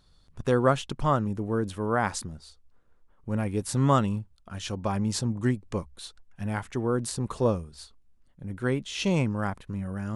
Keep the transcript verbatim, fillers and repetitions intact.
But there rushed upon me the words of Erasmus, "When I get some money, I shall buy me some Greek books, and afterwards some clothes." And a great shame wrapped me around.